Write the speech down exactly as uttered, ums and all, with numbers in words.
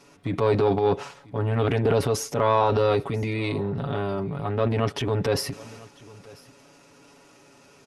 Qui poi dopo ognuno prende la sua strada e quindi eh, andando in altri contesti